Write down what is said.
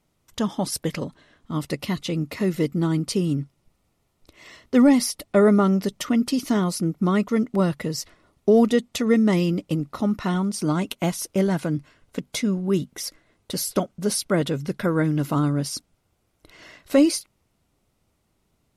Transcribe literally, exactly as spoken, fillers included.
to hospital after catching COVID nineteen. The rest are among the twenty thousand migrant workers ordered to remain in compounds like S eleven for two weeks to stop the spread of the coronavirus. Faced